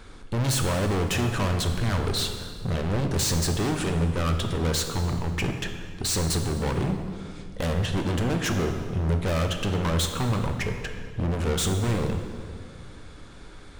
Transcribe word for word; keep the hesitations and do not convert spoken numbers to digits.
In this way, there are two kinds of powers, namely the sensitive in regard to the less common object, the sensible body, and the intellectual in regard to the most common object, universal being.